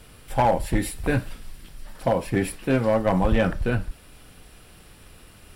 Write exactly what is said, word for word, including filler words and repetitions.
Farsøster. Farsøster var gammel jente.